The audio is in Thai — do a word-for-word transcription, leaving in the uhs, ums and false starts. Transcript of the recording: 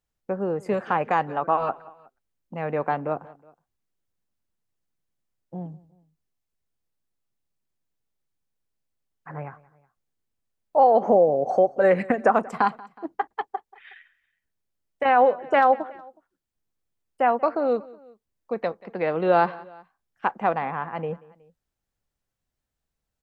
ก็คือชื่อคล้ายกันแล้วก็แนวเดียวกันด้วยอืมอะไรอ่ะโอ้โหครบเลยจอจานแจวแจวแจวก็คือก๋วยเตี๋ยวก๋วยเตี๋ยวเรือค่ะแถวไหนคะอันนี้